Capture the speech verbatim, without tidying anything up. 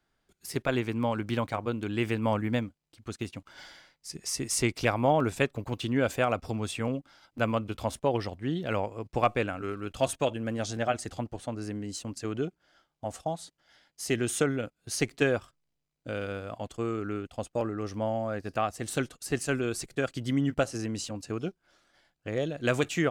c'est pas l'événement, le bilan carbone de l'événement en lui-même qui pose question. C'est, c'est, c'est clairement le fait qu'on continue à faire la promotion d'un mode de transport aujourd'hui. Alors, pour rappel, hein, le, le transport, d'une manière générale, c'est trente pour cent des émissions de C O deux en France. C'est le seul secteur, euh, entre le transport, le logement, et cetera, c'est le seul, c'est le seul secteur qui ne diminue pas ses émissions de C O deux réelles. La voiture